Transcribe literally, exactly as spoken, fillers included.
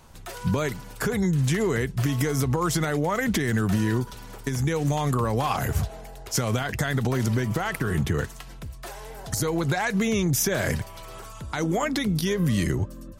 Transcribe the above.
but couldn't do it because the person I wanted to interview is no longer alive. So that kind of plays a big factor into it. So with that being said, I want to give you